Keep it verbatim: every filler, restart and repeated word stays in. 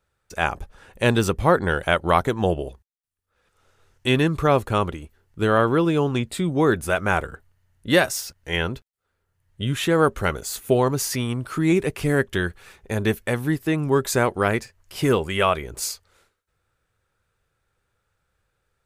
app and is a partner at Rocket Mobile. In improv comedy, there are really only two words that matter: yes and. You share a premise, form a scene, create a character, and if everything works out right, kill the audience.